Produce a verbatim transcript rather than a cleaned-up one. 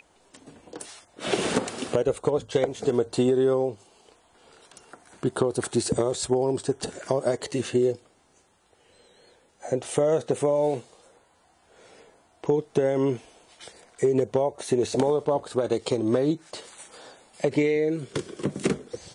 But of course change the material because of these earthworms that are active here. And first of all, put them in a box, in a smaller box where they can mate again.